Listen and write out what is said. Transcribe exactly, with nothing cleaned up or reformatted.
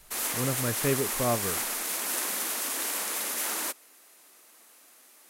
One of my favorite proverbs.